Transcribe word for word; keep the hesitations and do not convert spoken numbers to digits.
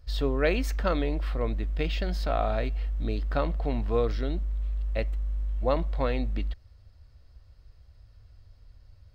So rays coming from the patient's eye may come convergent at one point between